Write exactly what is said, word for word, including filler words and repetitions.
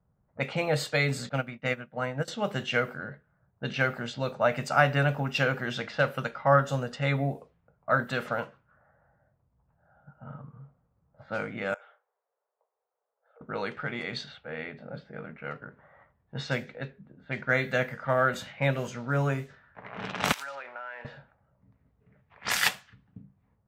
The King of Spades is going to be David Blaine. This is what the Joker, the Jokers look like. It's identical Jokers, except for the cards on the table are different. Um, so, yeah. Really pretty Ace of Spades. That's the other Joker. Just a, it's a great deck of cards. Handles really, really nice.